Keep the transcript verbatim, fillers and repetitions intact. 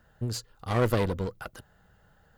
are available at the